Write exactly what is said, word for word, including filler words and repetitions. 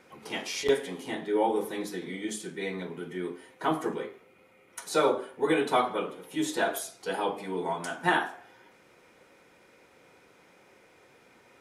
can't shift and can't do all the things that you're used to being able to do comfortably. So we're going to talk about a few steps to help you along that path.